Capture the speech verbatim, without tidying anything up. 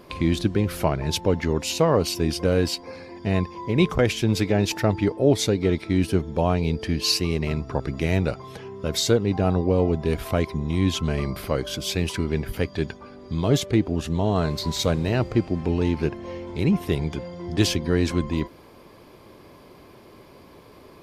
accused of being financed by George Soros these days. And any questions against Trump, you also get accused of buying into C N N propaganda. They've certainly done well with their fake news meme, folks. It seems to have infected most people's minds, and so now people believe that anything that disagrees with the